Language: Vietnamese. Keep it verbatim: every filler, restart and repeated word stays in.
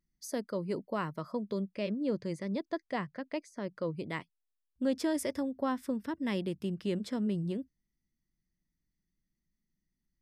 Soi cầu hiệu quả và không tốn kém nhiều thời gian nhất tất cả các cách soi cầu hiện đại. Người chơi sẽ thông qua phương pháp này để tìm kiếm cho mình những